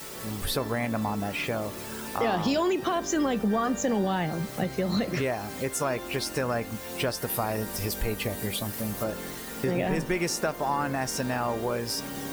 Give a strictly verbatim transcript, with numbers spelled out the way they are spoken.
so random on that show. Yeah, um, he only pops in like once in a while, I feel like. Yeah, it's like just to like justify his paycheck or something. But his, yeah. his biggest stuff on S N L was